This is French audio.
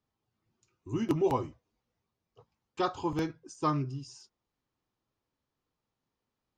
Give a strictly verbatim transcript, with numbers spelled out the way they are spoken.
Rue de Moreuil, quatre-vingts, cent dix